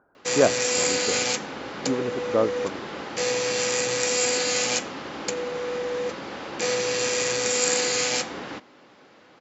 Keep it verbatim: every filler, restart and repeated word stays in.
Yeah, that is there. Even if it does for me.